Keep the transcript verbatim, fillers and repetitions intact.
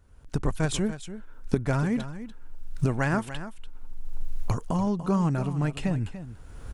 The professor, the, professor, the, guide, the guide, the raft, the raft are all, all gone, gone out of my ken. ken.